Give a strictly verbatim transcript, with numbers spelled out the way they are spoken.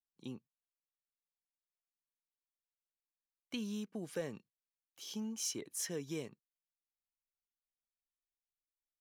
应。第一部分听写测验。